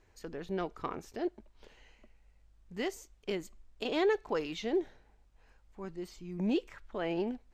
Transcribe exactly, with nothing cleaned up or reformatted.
so there's no constant. This is an equation for this unique plane